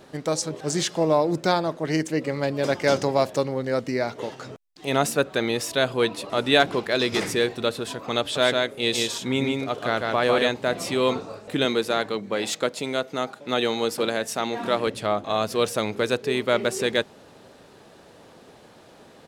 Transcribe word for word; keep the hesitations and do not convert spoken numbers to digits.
mint az, hogy az iskola után akkor hétvégén menjenek el tovább tanulni a diákok. Én azt vettem észre, hogy a diákok eléggé céltudatosak manapság, és, és mind, akár pályaorientáció, különböző ágakba is kacsingatnak. Nagyon vonzó lehet számukra, hogyha az országunk vezetőivel beszélget.